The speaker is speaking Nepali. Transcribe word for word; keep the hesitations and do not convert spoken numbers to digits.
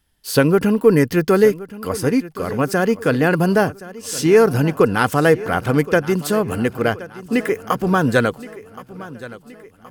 संगठनको नेतृत्वले कसरी कर्मचारी कल्याणभन्दा शेयर धनीको नाफालाई प्राथमिकता दिन्छ भन्ने कुरा निकै अपमानजनक।